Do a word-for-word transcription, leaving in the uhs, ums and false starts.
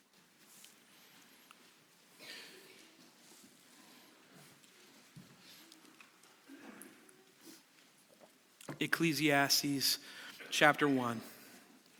Ecclesiastes chapter one.